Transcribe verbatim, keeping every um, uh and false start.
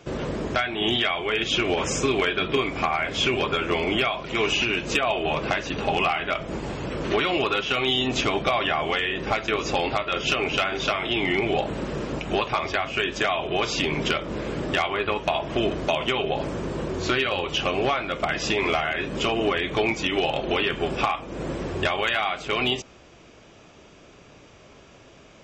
但你亚威是我四围的盾牌，是我的荣耀，又是叫我抬起头来的。我用我的声音求告亚威，他就从他的圣山上应允我。我躺下睡觉，我醒着，亚威都保护保佑我。虽有成万的百姓来周围攻击我，我也不怕。亚威啊，求你